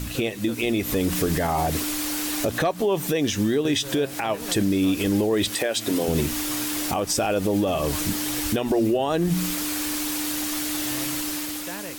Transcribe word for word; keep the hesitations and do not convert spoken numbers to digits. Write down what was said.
can't do anything for God. A couple of things really stood out to me in Lori's testimony outside of the love. Number one,